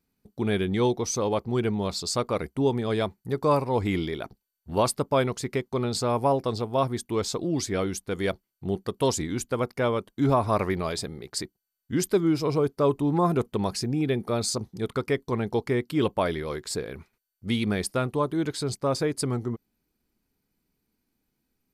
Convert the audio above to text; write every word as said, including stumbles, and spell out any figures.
Hukkuneiden joukossa ovat muiden muassa Sakari Tuomioja ja Kaarlo Hillilä. Vastapainoksi Kekkonen saa valtansa vahvistuessa uusia ystäviä, mutta tosi ystävät käyvät yhä harvinaisemmiksi. Ystävyys osoittautuu mahdottomaksi niiden kanssa, jotka Kekkonen kokee kilpailijoikseen. Viimeistään tuhatyhdeksänsataaseitsemänkymmentä